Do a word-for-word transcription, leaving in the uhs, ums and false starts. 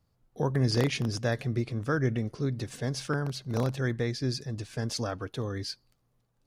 Organizations that can be converted include defense firms, military bases, and defense laboratories.